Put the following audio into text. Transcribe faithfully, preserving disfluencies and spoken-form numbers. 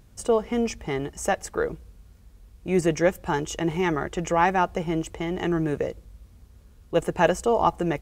crystal hinge pin set screw. Use a drift punch and hammer to drive out the hinge pin and remove it. Lift the pedestal off the mixer.